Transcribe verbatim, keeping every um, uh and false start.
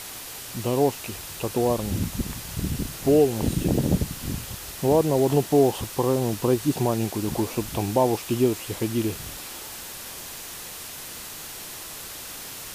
дорожки тротуарные полностью. Ладно, в одну полосу пройтись маленькую такую, чтобы там бабушки, дедушки ходили.